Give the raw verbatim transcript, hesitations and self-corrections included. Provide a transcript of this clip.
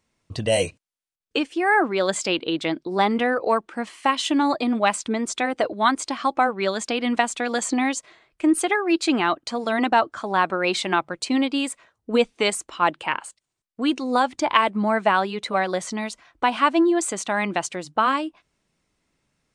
today. If you're a real estate agent, lender, or professional in Westminster that wants to help our real estate investor listeners, consider reaching out to learn about collaboration opportunities with this podcast. We'd love to add more value to our listeners by having you assist our investors buy